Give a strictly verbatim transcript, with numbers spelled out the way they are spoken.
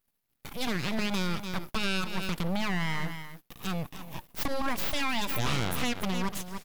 you know, I'm in a, a bed with like a mirror, and some more serious things happening, which